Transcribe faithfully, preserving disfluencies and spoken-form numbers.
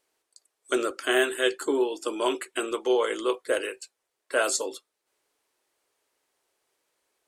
When the pan had cooled, the monk and the boy looked at it, dazzled.